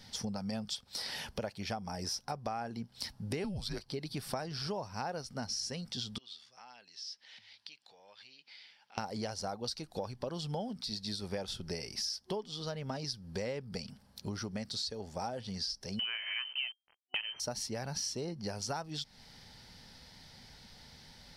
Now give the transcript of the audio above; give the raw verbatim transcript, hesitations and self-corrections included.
os fundamentos, para que jamais abale. Deus é aquele que faz jorrar as nascentes dos vales, que corre ah, e as águas que correm para os montes, diz o verso dez. Todos os animais bebem, os jumentos selvagens têm saciar a sede, as aves